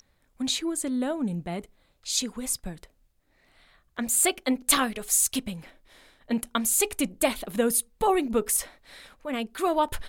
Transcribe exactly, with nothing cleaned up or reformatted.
When she was alone in bed, she whispered, "I'm sick and tired of skipping. And I'm sick to death of those boring books. When I grow up,